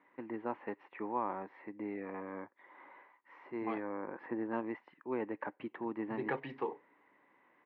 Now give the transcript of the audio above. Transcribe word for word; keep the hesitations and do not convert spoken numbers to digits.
C'est des assets, tu vois, c'est des, euh, c'est, Ouais. euh, c'est des investi, ouais, des capitaux, des Des investissements. capitaux.